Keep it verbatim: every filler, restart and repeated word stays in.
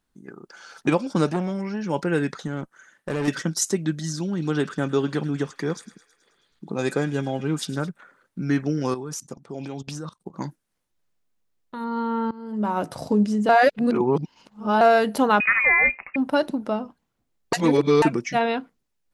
Et heu, mais par contre, on a bien mangé. Je me rappelle, elle avait pris un elle avait pris un petit steak de bison et moi j'avais pris un burger new-yorker. Donc on avait quand même bien mangé au final. Mais bon, heu, ouais, c'était un peu ambiance bizarre, quoi, hein. Hum, bah, trop bizarre. Et ouais. Euh, t'en as pas ton pote ou pas? Ouais, ouais, bah, c'est battu. Ta mère.